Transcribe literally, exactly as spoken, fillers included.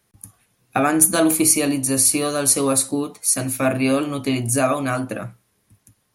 Abans de l'oficialització del seu escut, Sant Ferriol n'utilitzava un altre.